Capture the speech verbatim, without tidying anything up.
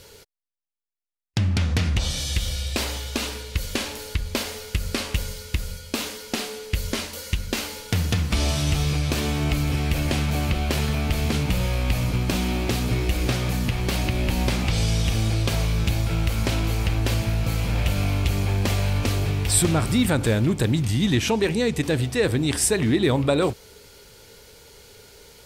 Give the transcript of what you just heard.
Ce mardi vingt et un août à midi, les Chambériens étaient invités à venir saluer les handballeurs